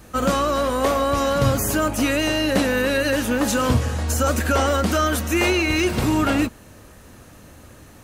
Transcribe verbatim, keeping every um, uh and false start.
Sa t'jesh veçan, sa t'ka dash ti kur